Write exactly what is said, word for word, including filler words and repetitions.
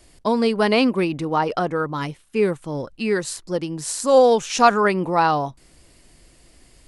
Only when angry do I utter my fearful, ear-splitting, soul-shuddering growl.